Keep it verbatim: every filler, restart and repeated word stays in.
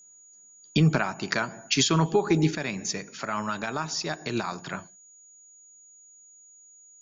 In pratica, ci sono poche differenze fra una galassia e l'altra.